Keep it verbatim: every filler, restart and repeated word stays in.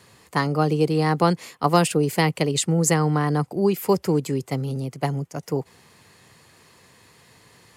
Galériában a Varsói Felkelés Múzeumának új fotógyűjteményét bemutató